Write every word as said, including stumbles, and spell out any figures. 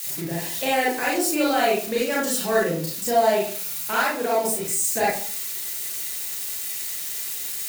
do that. And I just feel like maybe I'm just hardened to like, I would almost expect